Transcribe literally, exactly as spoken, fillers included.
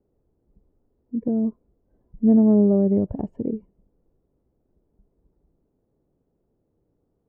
Go. And then I'm going to lower the opacity.